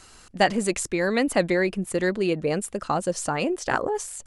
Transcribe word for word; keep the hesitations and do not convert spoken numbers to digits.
That his experiments have very considerably advanced the cause of science, doubtless?